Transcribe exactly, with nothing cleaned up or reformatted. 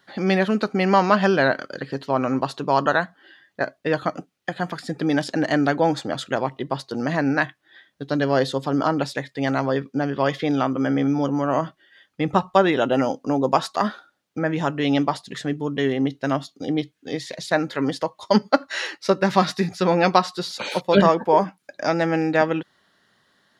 Men jag tror inte att min mamma heller riktigt var någon bastubadare. Jag, jag, kan, jag kan faktiskt inte minnas en enda gång som jag skulle ha varit i bastun med henne. Utan det var i så fall med andra släktingar när, var i, när vi var i Finland och med min mormor och min pappa gillade nog, nog att basta. Men vi hade ju ingen bastu, liksom, vi bodde ju i mitten av i, mitt, i centrum i Stockholm. Så att det fanns inte så många bastus att få tag på. Ja, nej, men det har väl